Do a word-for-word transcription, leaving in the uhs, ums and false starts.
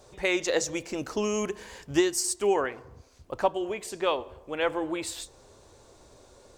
page as we conclude this story. A couple weeks ago, whenever we